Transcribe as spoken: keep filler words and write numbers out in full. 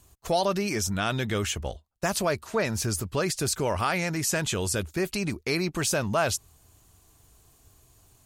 Quality is non-negotiable. That's why Quince is the place to score high-end essentials at fifty to eighty percent less